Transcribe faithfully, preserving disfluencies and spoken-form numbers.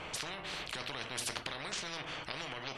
которое относится к промышленным, оно могло